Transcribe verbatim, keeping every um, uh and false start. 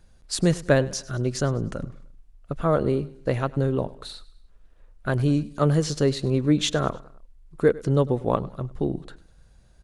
Smith bent and examined them. Apparently, they had no locks, and he unhesitatingly reached out, gripped the knob of one, and pulled.